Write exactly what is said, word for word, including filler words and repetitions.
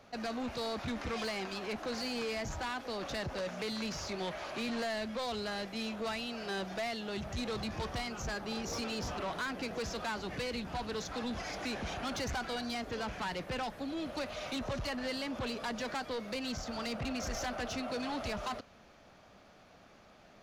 Abbiamo avuto più problemi e così è stato. Certo, è bellissimo il gol di Higuain, bello il tiro di potenza di sinistro, anche in questo caso per il povero Skorupski non c'è stato niente da fare, però comunque il portiere dell'Empoli ha giocato benissimo nei primi sessantacinque minuti, ha fatto